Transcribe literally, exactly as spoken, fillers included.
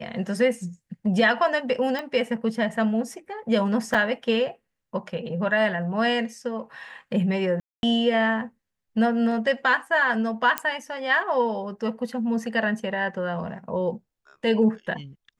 Entonces, ya cuando empie- uno empieza a escuchar esa música, ya uno sabe que, ok, es hora del almuerzo, es mediodía. ¿No, no te pasa, no pasa eso allá o tú escuchas música ranchera a toda hora o te gusta?